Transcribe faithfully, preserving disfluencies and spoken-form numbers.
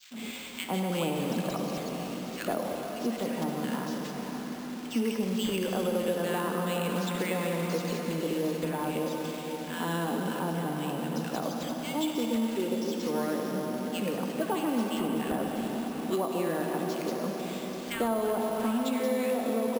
and then weighing them both. So you spent time on that. You can see a little bit of that on my Instagram. There's some videos about it, um, of them weighing themselves. And choosing food at the store, and, you know, the behind the scenes of what we are up to. So find your local